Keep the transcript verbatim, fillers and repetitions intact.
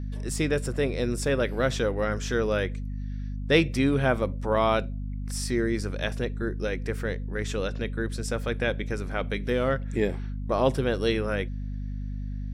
See, that's the thing. And say like Russia, where I'm sure like they do have a broad series of ethnic group, like different racial ethnic groups and stuff like that because of how big they are. Yeah. But ultimately, like